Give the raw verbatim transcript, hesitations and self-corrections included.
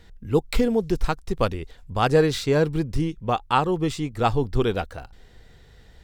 লক্ষ্যের মধ্যে থাকতে পারে বাজারে শেয়ার বৃদ্ধি বা আরও বেশি গ্রাহক ধরে রাখা।